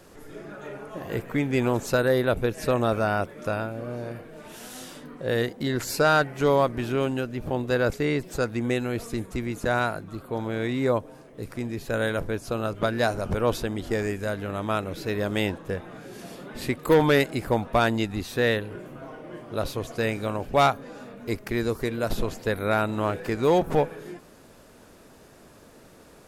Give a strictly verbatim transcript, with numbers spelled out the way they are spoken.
e quindi non sarei la persona adatta. Eh, il saggio ha bisogno di ponderatezza, di meno istintività di come ho io, e quindi sarei la persona sbagliata. Però se mi chiede di dargli una mano seriamente, siccome i compagni di S E L la sostengono qua e credo che la sosterranno anche dopo,